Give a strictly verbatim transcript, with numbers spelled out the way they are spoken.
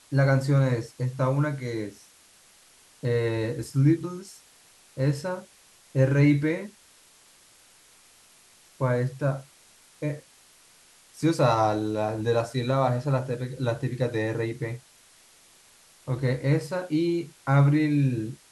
La canción es, está una que es eh, Sleepless, esa, R I P, ¿cuál está? Eh, sí, o sea, la, de las sílabas, esas las, típicas- las típicas de R I P. Ok, esa y Abril,